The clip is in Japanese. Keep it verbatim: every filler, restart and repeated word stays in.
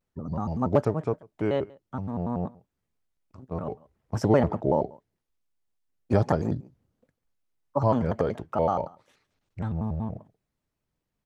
でもな、まあ、ガチャガチャって、あのー、なんだろう、すごいなんかこう、屋台、ご飯屋台とか、あの